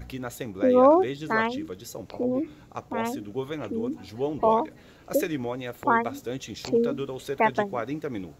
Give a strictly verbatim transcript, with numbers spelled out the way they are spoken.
aqui na Assembleia Legislativa de São Paulo, a posse do governador João Dória. A cerimônia foi bastante enxuta, durou cerca de quarenta minutos.